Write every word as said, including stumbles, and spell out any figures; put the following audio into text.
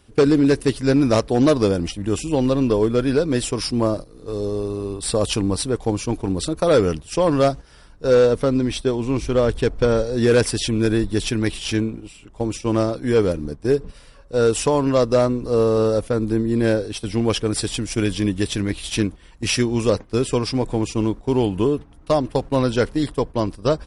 Belli milletvekillerinin de, hatta onlar da vermişti biliyorsunuz. Onların da oylarıyla meclis soruşturması açılması ve komisyon kurulmasına karar verdi. Sonra e, efendim işte uzun süre A K P yerel seçimleri geçirmek için komisyona üye vermedi. E, sonradan e, efendim yine işte Cumhurbaşkanı seçim sürecini geçirmek için işi uzattı. Soruşturma komisyonu kuruldu. Tam toplanacaktı. İlk toplantıda